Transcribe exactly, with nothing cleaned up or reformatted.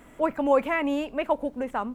โอ้ยขโมยแค่นี้ไม่เข้าคุกด้วยซ้ำ